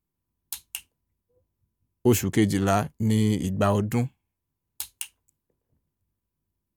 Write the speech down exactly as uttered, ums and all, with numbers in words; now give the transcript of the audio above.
Oṣù kejìlá ni ìgbà ọdún.